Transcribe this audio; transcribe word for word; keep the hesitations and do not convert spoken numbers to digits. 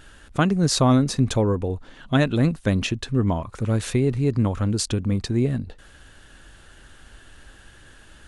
Finding the silence intolerable, I at length ventured to remark that I feared he had not understood me to the end.